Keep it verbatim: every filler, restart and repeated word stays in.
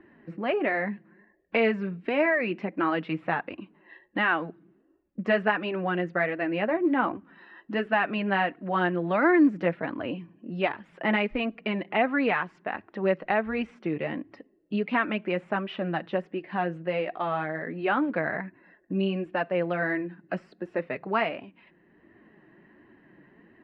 later is very technology savvy. Now, does that mean one is brighter than the other? No. Does that mean that one learns differently? Yes. And I think in every aspect, with every student, you can't make the assumption that just because they are younger means that they learn a specific way.